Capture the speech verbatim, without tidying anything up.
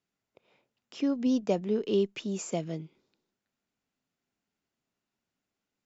Q B W A P seven